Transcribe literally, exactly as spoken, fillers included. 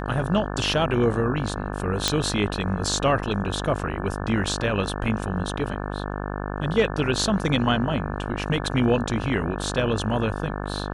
I have not the shadow of a reason for associating the startling discovery with dear Stella's painful misgivings, and yet there is something in my mind which makes me want to hear what Stella's mother thinks.